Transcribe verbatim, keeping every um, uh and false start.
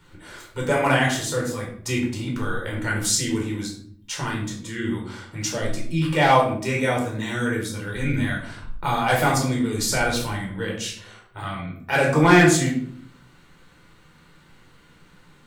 But then when I actually started to like dig deeper and kind of see what he was trying to do and try to eke out and dig out the narratives that are in there, uh, I found something really satisfying and rich. Um, at a glance, you